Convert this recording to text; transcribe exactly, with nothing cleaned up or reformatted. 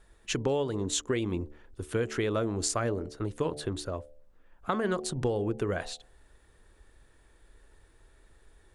Bawling and screaming, the fir tree alone was silent, and he thought to himself, "Am I not to bawl with the rest?"